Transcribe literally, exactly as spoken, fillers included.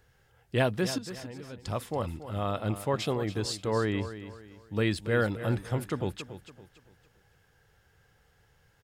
Yeah, this yeah, is this kind is of a tough one. one. Uh, unfortunately, uh, unfortunately, this story, story lays bare an uncomfortable